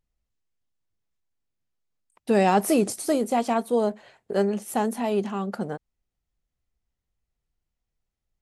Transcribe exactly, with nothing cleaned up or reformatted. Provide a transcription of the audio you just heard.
对啊，自己自己在家做，嗯，三菜一汤可能。